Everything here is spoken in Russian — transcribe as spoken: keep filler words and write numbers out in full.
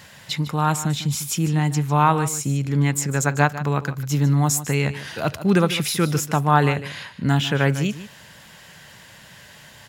Очень классно, очень стильно одевалась, и для меня это всегда загадка была, как в девяностые. Откуда вообще все доставали наши родители.